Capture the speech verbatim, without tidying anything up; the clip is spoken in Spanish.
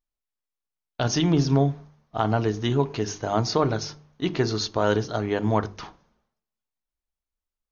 Asimismo, Ana les dijo que estaban solas y que sus padres habían muerto.